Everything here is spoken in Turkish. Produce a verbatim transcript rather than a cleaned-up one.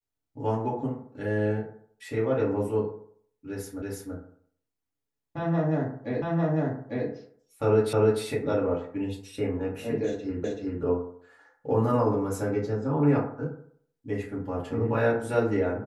Van Gogh'un eee, şey var ya, vazo resmi resmi. Ha ha ha. Evet. Ha ha ha. Evet. Sarı, sarı çiçekler var. Güneş çiçeği mi ne bir şey Evet evet. çiçeği, çiçeğiydi o. Ondan aldım mesela geçen sene, onu yaptı. beş bin parçalı. Hı hı. Bayağı güzeldi yani.